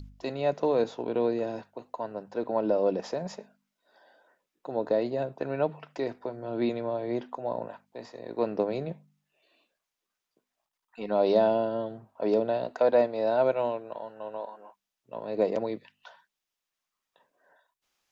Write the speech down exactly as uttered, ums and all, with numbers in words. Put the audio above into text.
tenía todo eso, pero ya después cuando entré como en la adolescencia, como que ahí ya terminó porque después me vine a vivir como a una especie de condominio y no había, había una cabra de mi edad, pero no, no, no, no, no me caía muy bien.